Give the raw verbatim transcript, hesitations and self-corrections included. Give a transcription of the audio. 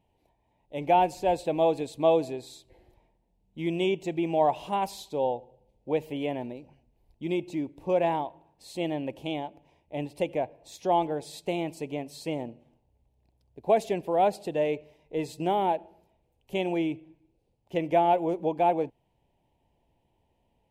And God says to Moses, Moses, you need to be more hostile with the enemy. You need to put out sin in the camp and to take a stronger stance against sin. The question for us today is not, can we, can God, will God with